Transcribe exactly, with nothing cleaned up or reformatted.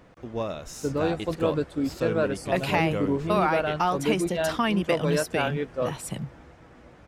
صدای خود را به توییتر و رسانه‌های گروهی میبرند تا بگویند این تا باید تغییر داد.